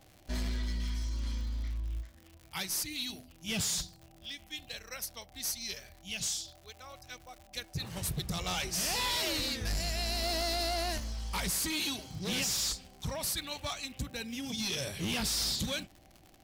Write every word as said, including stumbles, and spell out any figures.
I see you. Yes. Living the rest of this year. Yes. Without ever getting hospitalized. Amen. I see you. Yes. Crossing over into the new year. Yes. twenty